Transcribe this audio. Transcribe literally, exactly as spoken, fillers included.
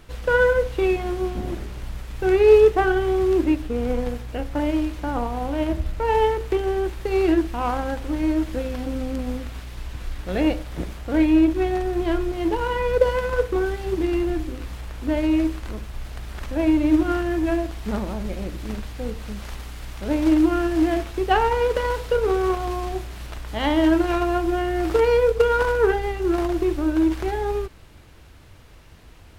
Searching three times he kissed a flake, all its precious his heart within. Read William, he died as my baby. They, Lady Margaret, no, I ain't mistaken. Lady Margaret, she died after tomorrow, and out of her grave glory rose the virgin.